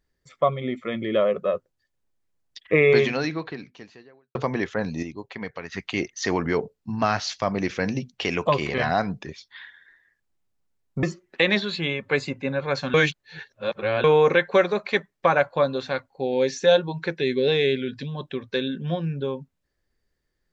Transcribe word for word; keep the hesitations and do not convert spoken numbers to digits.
Es family friendly, la verdad. Pues yo Eh, no digo que, él- que él se haya vuelto family friendly, digo que me parece que se volvió más family friendly que lo que ok. era antes. Pues, en eso sí, pues sí tienes razón. Uy, yo recuerdo que para cuando sacó este álbum que te digo del último tour del mundo,